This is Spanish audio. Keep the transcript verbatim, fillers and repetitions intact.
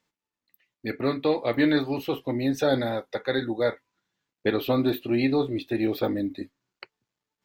De pronto, aviones rusos comienzan a atacar el lugar, pero son destruidos misteriosamente.